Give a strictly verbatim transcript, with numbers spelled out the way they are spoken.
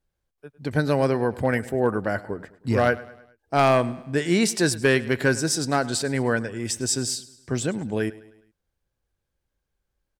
it depends on whether we're pointing forward or backward, yeah. right? Um, the East is big because this is not just anywhere in the East. This is presumably